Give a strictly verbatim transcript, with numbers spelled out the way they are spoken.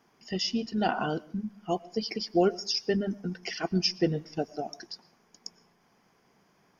Verschiedene Arten, hauptsächlich Wolfsspinnen und Krabbenspinnen versorgt.